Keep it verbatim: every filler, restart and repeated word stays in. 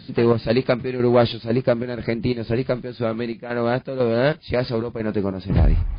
Si te vos salís campeón uruguayo, salís campeón argentino, salís campeón sudamericano, ganás todo lo que ganás, llegás a Europa y no te conoce nadie.